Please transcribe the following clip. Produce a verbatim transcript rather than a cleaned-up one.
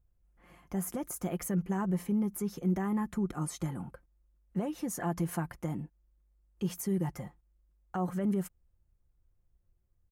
Das letzte Exemplar befindet sich in deiner Tut-Ausstellung. Welches Artefakt denn? Ich zögerte. Auch wenn wir